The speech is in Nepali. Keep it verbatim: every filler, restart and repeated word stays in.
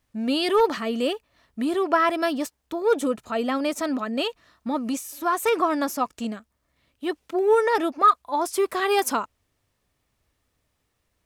मेरो भाइले मेरो बारेमा यस्तो झुट फैलाउनेछन् भन्ने म विश्वासै गर्न सक्तिनँ। यो पूर्ण रूपमा अस्वीकार्य छ।